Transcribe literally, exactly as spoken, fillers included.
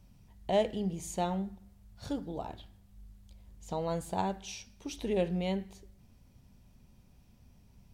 a emissão regular. São lançados posteriormente